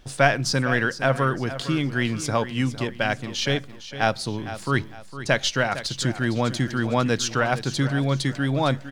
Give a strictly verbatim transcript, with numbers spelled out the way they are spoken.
fat incinerator ever with key ingredients to help you get back in shape, absolutely free. Text DRAFT to two three one two three one. That's DRAFT to two three one two three one.